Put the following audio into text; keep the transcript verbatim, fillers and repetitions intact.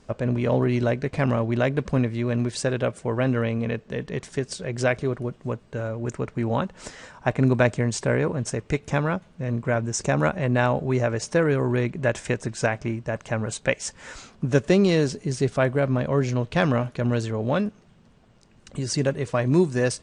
up, and we already like the camera, we like the point of view, and we've set it up for rendering, and it, it, it fits exactly what, what, what, uh, with what we want. I can go back here in stereo and say pick camera and grab this camera, and now we have a stereo rig that fits exactly that camera space. The thing is, is if I grab my original camera, camera zero one, you see that if I move this,